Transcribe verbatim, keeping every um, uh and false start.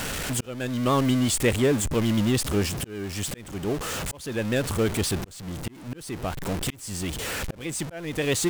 du remaniement ministériel du premier ministre Justin Trudeau, force est d'admettre que cette possibilité ne s'est pas concrétisée. La principale intéressée